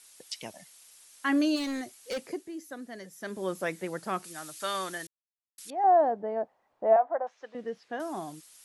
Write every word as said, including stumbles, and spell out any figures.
together? I mean, it could be something as simple as like they were talking on the phone and yeah, they they offered us to do this film.